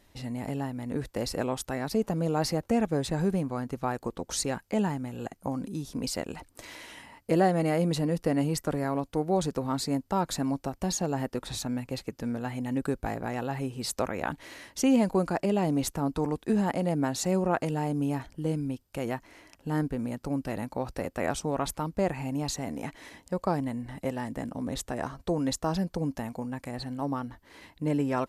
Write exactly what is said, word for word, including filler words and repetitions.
ja eläimen yhteiselosta ja siitä, millaisia terveys- ja hyvinvointivaikutuksia eläimelle on ihmiselle. Eläimen ja ihmisen yhteinen historia ulottuu vuosituhansien taakse, mutta tässä lähetyksessä me keskitymme lähinnä nykypäivään ja lähihistoriaan. Siihen, kuinka eläimistä on tullut yhä enemmän seuraeläimiä, lemmikkejä, lämpimien tunteiden kohteita ja suorastaan perheenjäseniä. Jokainen eläinten omistaja tunnistaa sen tunteen, kun näkee sen oman nelijalkaisen